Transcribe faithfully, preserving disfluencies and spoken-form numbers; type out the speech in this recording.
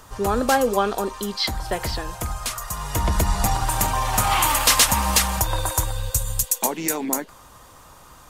one by one on each section. Audio mic.